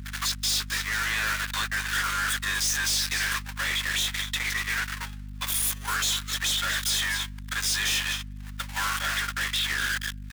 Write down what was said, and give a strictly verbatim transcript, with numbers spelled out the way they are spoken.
The area under the curve is this integral right here. So you can take the integral of force with respect to position, the R vector right here.